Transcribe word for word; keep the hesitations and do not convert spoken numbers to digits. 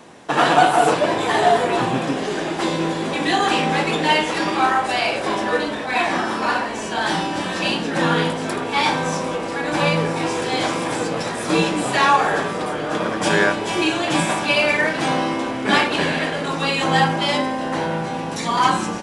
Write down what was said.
Humility, recognize you're far away, turn in prayer, Father and Son, change your mind, repent, turn away from your sins, sweet and sour, feeling scared, might be different than the way you left it, lost.